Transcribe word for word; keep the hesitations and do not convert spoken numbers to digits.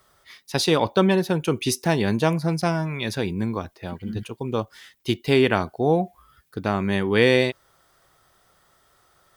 사실 어떤 면에서는 좀 비슷한 연장선상에서 있는 것 같아요. 근데 음음. 쪼끔 더 디테일하고 그다음에 왜